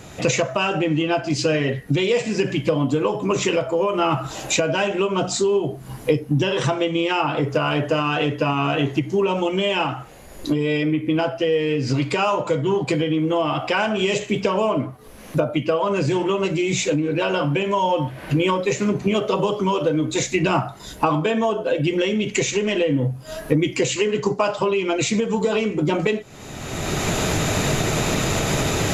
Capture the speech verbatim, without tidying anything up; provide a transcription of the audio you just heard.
את השפעת במדינת ישראל, ויש לזה פתרון. זה לא כמו של הקורונה שעדיין לא מצאו את דרך המניעה, את, ה, את, ה, את הטיפול המונע מפינת זריקה או כדור כדי למנוע. כאן יש פתרון, והפתרון הזה הוא לא נגיש. אני יודע על הרבה מאוד פניות, יש לנו פניות רבות מאוד, אני רוצה שתדע. הרבה מאוד גמלאים מתקשרים אלינו, הם מתקשרים לקופת חולים, אנשים מבוגרים, גם בין